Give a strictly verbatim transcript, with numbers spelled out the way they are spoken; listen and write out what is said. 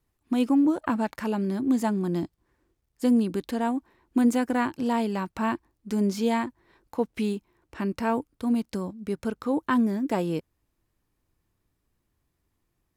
मैगंबो आबाद खालामनो मोजां मोनो। जोंनि बोथोराव मोनजाग्रा लाइ लाफा, दुन्जिया, कफि, फान्थाव, टमेट' बेफोरखौ आङो गायो।